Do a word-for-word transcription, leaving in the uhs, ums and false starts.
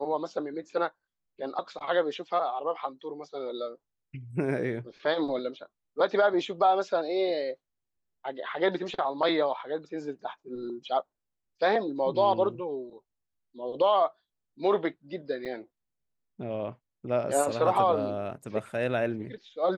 هو مثلا من مية سنه كان اقصى حاجه بيشوفها عربيه بحنطور مثلا، ولا ايوه. مش فاهم ولا مش عارف. دلوقتي بقى بيشوف بقى مثلا ايه، حاج- حاجات بتمشي على الميه وحاجات بتنزل تحت ال- مش عارف. فاهم الموضوع مم. برضو، موضوع مربك جدا يعني. اه لا يعني الصراحه بصراحه تبقى تبقى فك... خيال فكره علمي. السؤال